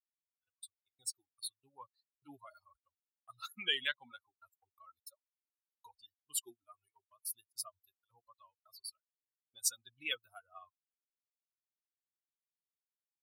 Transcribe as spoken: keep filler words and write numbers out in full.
som egen skola. Så då, då har jag hört om alla möjliga kombinationer att folk har liksom gått lite på skolan och jobbat lite samtidigt eller hoppat av. Alltså så. Men sen det blev det här